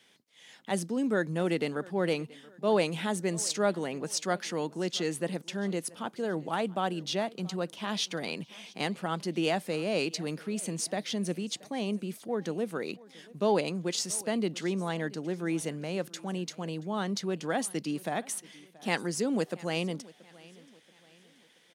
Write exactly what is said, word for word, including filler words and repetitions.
As Bloomberg noted in reporting, Boeing has been struggling with structural glitches that have turned its popular wide-body jet into a cash drain and prompted the F A A to increase inspections of each plane before delivery. Boeing, which suspended Dreamliner deliveries in May of twenty twenty-one to address the defects, can't resume with the plane until